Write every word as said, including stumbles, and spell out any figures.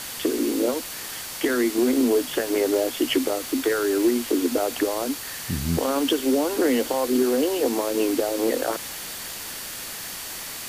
to, you know. Gary Greenwood sent me a message about the Barrier Reef is about gone. Mm-hmm. Well, I'm just wondering if all the uranium mining down here...